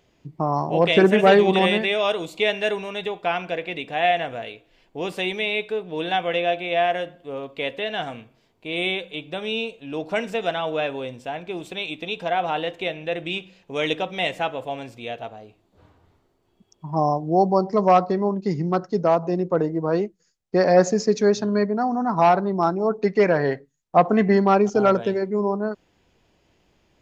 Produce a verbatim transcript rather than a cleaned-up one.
हाँ, वो और फिर भी कैंसर से भाई जूझ रहे उन्होंने। थे, और उसके अंदर उन्होंने जो काम करके दिखाया है ना भाई, वो सही में एक बोलना पड़ेगा कि यार, अ, कहते हैं ना हम कि एकदम ही लोखंड से बना हुआ है वो इंसान, कि उसने इतनी खराब हालत के अंदर भी वर्ल्ड कप में ऐसा परफॉर्मेंस दिया था भाई। हाँ, वो मतलब वाकई में उनकी हिम्मत की दाद देनी पड़ेगी भाई, कि ऐसी सिचुएशन में भी ना उन्होंने हार नहीं मानी और टिके रहे, अपनी बीमारी से हाँ लड़ते भाई। हुए भी उन्होंने